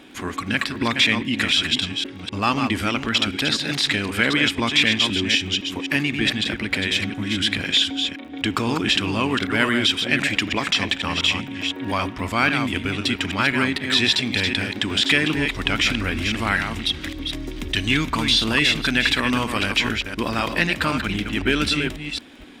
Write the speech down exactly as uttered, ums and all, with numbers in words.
For a connected blockchain ecosystem, allowing developers to test and scale various blockchain solutions for any business application or use case. The goal is to lower the barriers of entry to blockchain technology, while providing the ability to migrate existing data to a scalable production-ready environment. The new Constellation connector on Overledger will allow any company the ability